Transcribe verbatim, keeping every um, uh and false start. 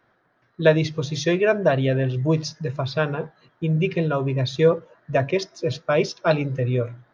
La disposició i grandària dels buits de façana indiquen la ubicació d'aquests espais a l'interior.